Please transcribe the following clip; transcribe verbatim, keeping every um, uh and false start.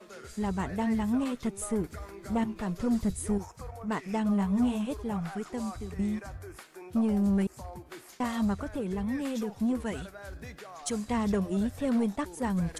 là bạn đang lắng nghe thật sự, đang cảm thông thật sự, bạn đang lắng nghe hết lòng với tâm từ bi. Nhưng mấy ta mà có thể lắng nghe được như vậy? Chúng ta đồng ý theo nguyên tắc rằng